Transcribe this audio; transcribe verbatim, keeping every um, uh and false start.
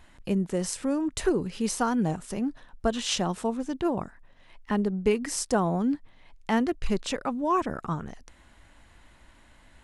In this room, too, he saw nothing but a shelf over the door, and a big stone, and a pitcher of water on it.